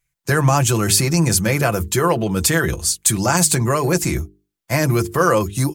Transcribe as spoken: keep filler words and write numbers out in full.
Their modular seating is made out of durable materials to last and grow with you. And with Burrow, you